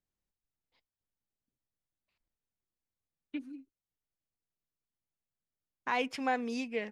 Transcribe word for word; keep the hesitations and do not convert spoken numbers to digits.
Aí tinha uma amiga.